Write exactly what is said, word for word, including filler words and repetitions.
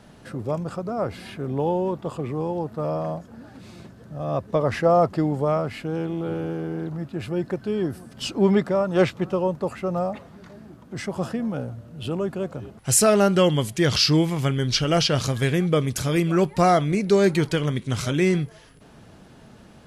תשובה מחדש, שלא תחזור אותה הפרשה הכאובה של מתיישבי קטיף. צאו מכאן, יש פתרון תוך שנה, ושוכחים מהם. זה לא יקרה כאן. השר לנדאו מבטיח שוב, אבל ממשלה שהחברים בה מתחרים לא פעם מי דואג יותר למתנחלים,